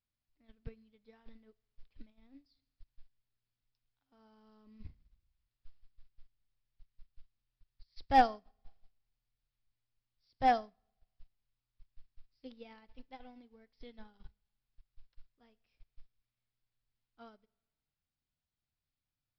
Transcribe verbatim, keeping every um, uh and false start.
And it'll bring you to data note commands. Um, spell. Spell. So yeah, I think that only works in uh like uh the